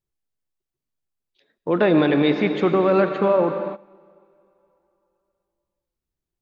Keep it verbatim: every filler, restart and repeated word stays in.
ওটাই মানে মেসির ছোটবেলার ছোঁয়া।